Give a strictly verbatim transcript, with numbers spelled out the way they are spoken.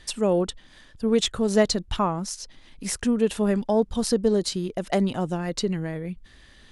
road through which Cosette had passed excluded for him all possibility of any other itinerary.